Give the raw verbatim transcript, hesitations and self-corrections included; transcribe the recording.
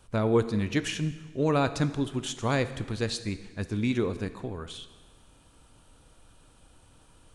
thou wert an Egyptian, all our temples would strive to possess thee as the leader of their chorus.